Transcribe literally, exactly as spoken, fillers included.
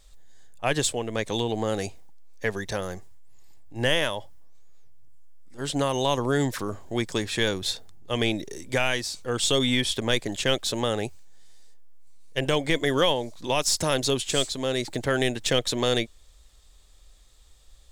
I just wanted to make a little money every time. Now, there's not a lot of room for weekly shows. I mean, guys are so used to making chunks of money. And don't get me wrong, lots of times those chunks of money can turn into chunks of money